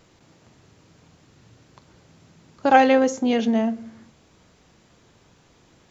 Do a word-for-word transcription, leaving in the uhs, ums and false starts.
королева снежная